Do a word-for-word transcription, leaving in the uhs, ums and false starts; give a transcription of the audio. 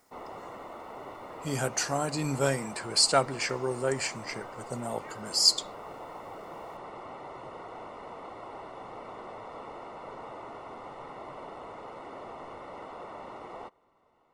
He had tried in vain to establish a relationship with an alchemist.